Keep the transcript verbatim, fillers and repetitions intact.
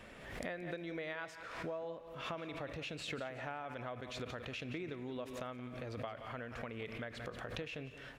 And then you may ask, well, how many partitions should I have and how big should the partition be? The rule of thumb is about one hundred twenty-eight megs per partition.